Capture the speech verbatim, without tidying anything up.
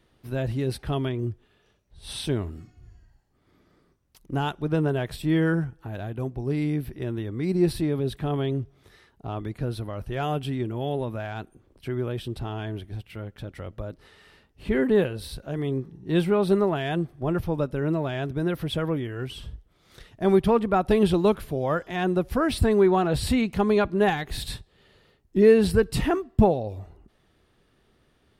that he is coming soon. Not within the next year. I, I don't believe in the immediacy of his coming uh, because of our theology, you know, all of that, tribulation times, et cetera, et cetera. But here it is. I mean, Israel's in the land. Wonderful that they're in the land. They've been there for several years. And we told you about things to look for. And the first thing we want to see coming up next is the temple.